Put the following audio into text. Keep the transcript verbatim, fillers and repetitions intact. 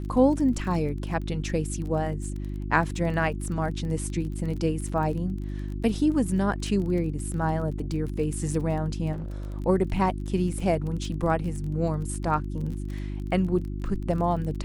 Cold and tired Captain Tracy was, after a night's march in the streets and a day's fighting, but he was not too weary to smile at the dear faces around him, or to pat Kitty's head when she brought his warm stockings and would put them on the